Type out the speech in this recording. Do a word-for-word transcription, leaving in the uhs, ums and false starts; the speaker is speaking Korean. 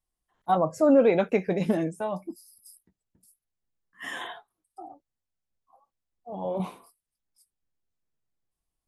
아, 막 손으로 이렇게 그리면서, 어,